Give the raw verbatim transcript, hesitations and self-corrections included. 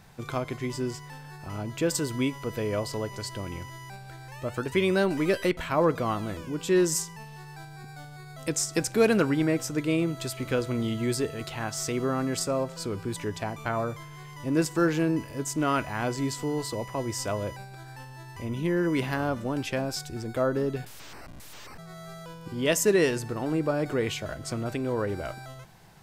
of cockatrices, uh, just as weak, but they also like to stone you. But for defeating them, we get a power gauntlet, which is it's it's good in the remakes of the game, just because when you use it, it casts Saber on yourself, so it boosts your attack power. In this version, it's not as useful, so I'll probably sell it. And here we have one chest. Is it guarded? Yes, it is, but only by a gray shark, so nothing to worry about.